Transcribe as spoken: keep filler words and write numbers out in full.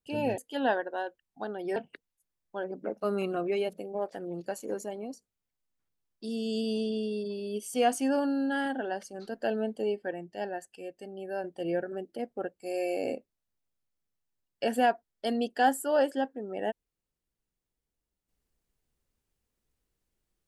Que es que la verdad, bueno, yo, por ejemplo, con mi novio ya tengo también casi dos años y sí ha sido una relación totalmente diferente a las que he tenido anteriormente porque, o sea, en mi caso es la primera